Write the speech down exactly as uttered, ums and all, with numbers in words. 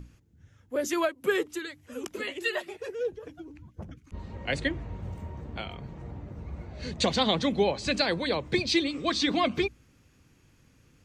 我喜欢冰淇淋，冰淇淋。Ice cream？ 啊、uh, 早上好，中国！现在我要冰淇淋，我喜欢冰。